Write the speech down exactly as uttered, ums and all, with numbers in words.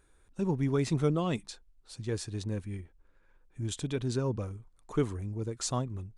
"They will be waiting for night," suggested his nephew, who stood at his elbow, quivering with excitement.